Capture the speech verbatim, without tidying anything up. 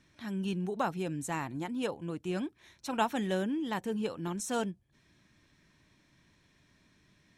hàng nghìn mũ bảo hiểm giả nhãn hiệu nổi tiếng, trong đó phần lớn là thương hiệu nón Sơn.